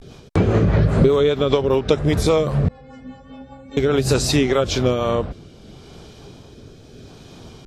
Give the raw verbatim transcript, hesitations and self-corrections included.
Bila jedna dobra utakmica. Igrali sa svi igrači na